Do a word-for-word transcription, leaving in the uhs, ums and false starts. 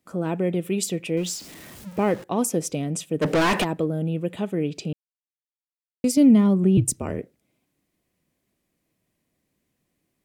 collaborative researchers. BART also stands for the Black Abalone Recovery Team. Susan now leads BART.